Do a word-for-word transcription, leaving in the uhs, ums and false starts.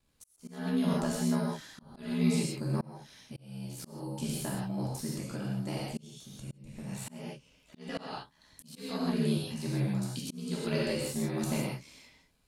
ちなみに私の Apple Music の、えー、総決済もついてくるので、ぜひ聞いてみてください。それではにしゅうかんぶりに始まります。いちにち遅れてすみません。